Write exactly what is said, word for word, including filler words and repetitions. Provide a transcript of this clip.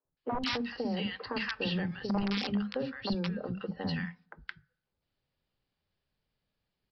One percent capture must be made on the first move of the turn.